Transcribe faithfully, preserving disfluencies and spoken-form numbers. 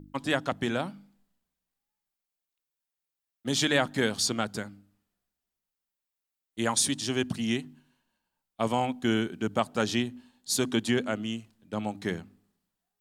chanter a cappella, mais je l'ai à cœur ce matin. Et ensuite, je vais prier avant que de partager ce que Dieu a mis dans mon cœur.